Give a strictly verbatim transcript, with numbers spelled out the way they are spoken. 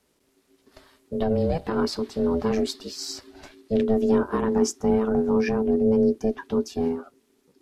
Dominé par un sentiment d'injustice, il devient Alabaster le vengeur de l'humanité tout entière.